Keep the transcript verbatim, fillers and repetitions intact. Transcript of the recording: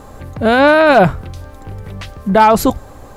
เออดาวศุกร์